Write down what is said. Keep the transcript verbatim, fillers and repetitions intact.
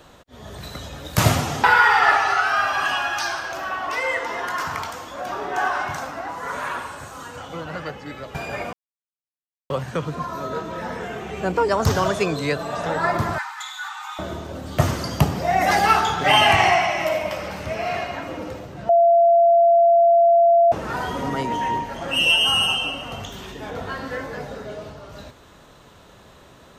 Nanti jangan sih dong singgit.